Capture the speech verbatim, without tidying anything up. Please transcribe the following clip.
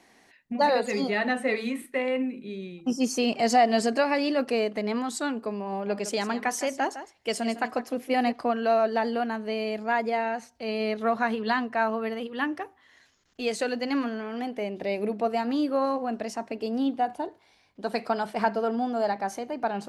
Claro, Músicas sí. sevillanas se visten Sí, y... sí, sí. O sea, nosotros allí lo que tenemos son como lo que se llaman casetas, que son estas construcciones con lo- las lonas de rayas eh, rojas y blancas o verdes y blancas. Y eso lo tenemos normalmente entre grupos de amigos o empresas pequeñitas, tal. Entonces conoces a todo el mundo de la caseta y para nosotros